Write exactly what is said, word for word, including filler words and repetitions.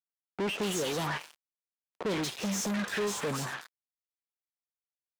除此以外，这里相当舒服呢。